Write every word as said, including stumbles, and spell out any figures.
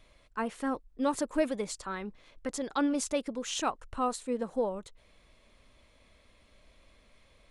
I felt not a quiver this time, but an unmistakable shock passed through the horde.